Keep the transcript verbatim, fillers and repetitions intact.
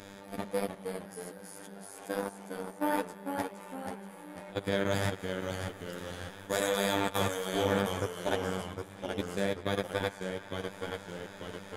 Right away I'm on the floor, on the floor, on the floor.